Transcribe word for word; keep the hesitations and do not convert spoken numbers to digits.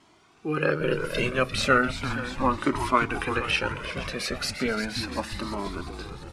Whatever the thing observes, one could find a connection with his experience of the moment.